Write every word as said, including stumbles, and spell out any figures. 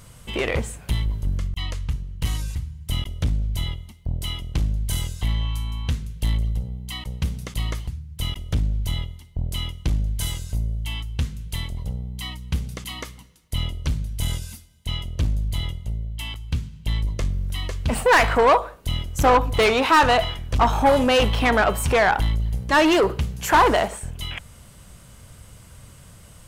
theaters. Isn't that cool? So there you have it, a homemade camera obscura. Now you, try this.